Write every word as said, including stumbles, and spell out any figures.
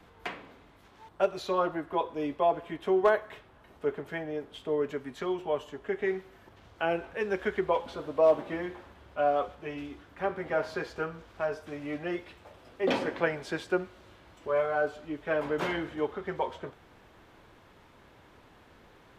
At the side we've got the barbecue tool rack for convenient storage of your tools whilst you're cooking, and in the cooking box of the barbecue uh, the camping gas system has the unique InstaClean system, whereas you can remove your cooking box